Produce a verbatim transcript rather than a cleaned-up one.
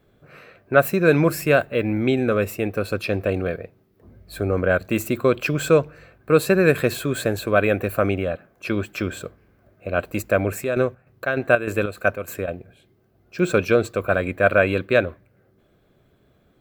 Nacido en Murcia en mil novecientos ochenta y nueve. Su nombre artístico, Chuso, procede de Jesús en su variante familiar, Chus Chuso. El artista murciano canta desde los catorce años. Chuso Jones toca la guitarra y el piano.